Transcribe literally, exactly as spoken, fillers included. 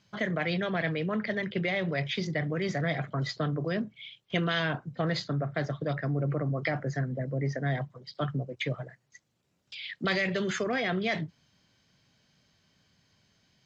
Walter برای اینا مرا میمان کردن که بیایم و یک چیزی درباره زنای افغانستان بگویم که ما تونستم به فضل خدا که مورا برم و گپ بزنم درباره زنای افغانستان که ما به چه حالت است. مگر در شورای امنیت